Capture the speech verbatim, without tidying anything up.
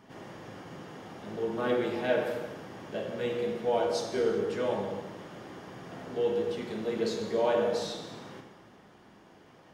And Lord, may we have that meek and quiet spirit of John. Lord, that you can lead us and guide us